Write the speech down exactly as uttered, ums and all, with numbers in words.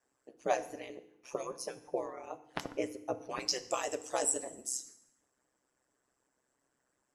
The president, pro tempore, is appointed by the president.